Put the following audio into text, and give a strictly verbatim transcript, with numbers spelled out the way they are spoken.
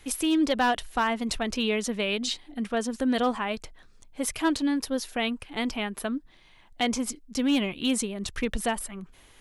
He seemed about five and twenty years of age, and was of the middle height. His countenance was frank and handsome, and his demeanour easy and prepossessing.